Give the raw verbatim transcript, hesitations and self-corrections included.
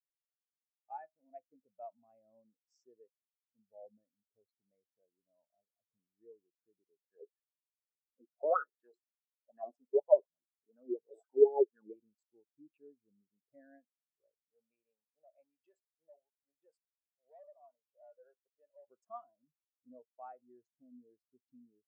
I when I think about my own civic involvement in Costa Mesa, you know, I, I can really attribute it to, in part, just announcing football games. You know, you're at schools, you're meeting school teachers, you're meeting parents, right. You're meeting, you know, and you just, you know, you're just loving on each other. But then over time, you know, five years, ten years, fifteen years,